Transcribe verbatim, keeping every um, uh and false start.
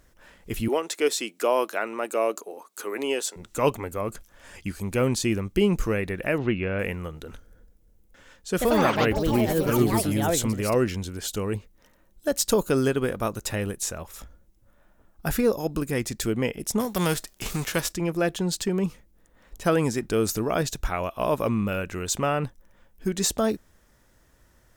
If you want to go see Gog and Magog, or Corineus and Gog-Magog, you can go and see them being paraded every year in London. So following that very brief overview of some of the origins of this story, let's talk a little bit about the tale itself. I feel obligated to admit it's not the most interesting of legends to me, telling as it does the rise to power of a murderous man, who despite